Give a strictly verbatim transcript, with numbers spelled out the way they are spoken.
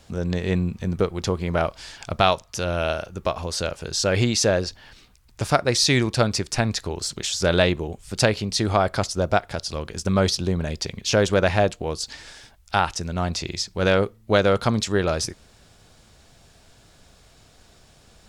than in, in the book we're talking about, about uh, the Butthole Surfers. So he says, the fact they sued Alternative Tentacles, which was their label, for taking too high a cut of their back catalogue is the most illuminating. It shows where their head was at in the nineties, where they were, where they were coming to realise that